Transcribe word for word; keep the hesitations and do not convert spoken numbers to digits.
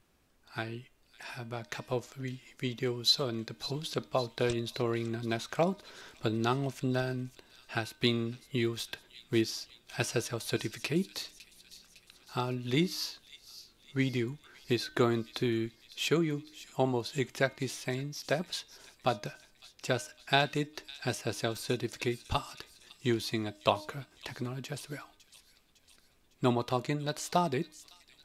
I have a couple of videos on the post about uh, installing Nextcloud, but none of them has been used with S S L certificate. Uh, this video is going to show you almost exactly same steps, but just added S S L certificate part using a Docker technology as well. No more talking, let's start it.